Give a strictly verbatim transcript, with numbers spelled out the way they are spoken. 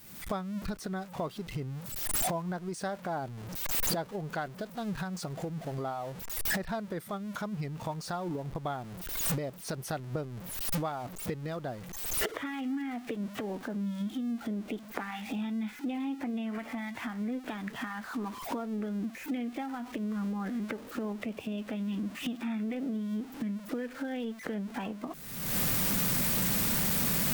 ฟังทัศนะข้อคิดเห็นของนักวิชาการจากองค์การจัดตั้งทางสังคมของลาวให้ท่านไปฟังคำเห็นของชาวหลวงพระบางแบบสั้นๆเบิ่งว่าเป็นแนวใดท้ายมาเป็นโตก็มีหิ้งเพิ่นติดปลายใช่หั่นน่ะอย่าให้ปานในวัฒนธรรมหรือการค้าเข้ามากวนเบิ่งเนื่องจากว่าเป็นเมืองมรดกโลกแท้ๆก็ยังเฮ็ดอ่านแบบนี้มันเปิดเผยเกินไปบ่